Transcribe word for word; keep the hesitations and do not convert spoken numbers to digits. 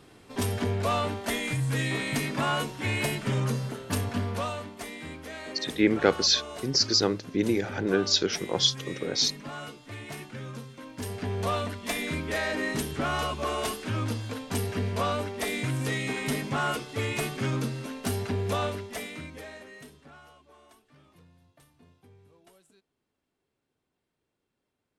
Zudem gab es insgesamt weniger Handel zwischen Ost und West.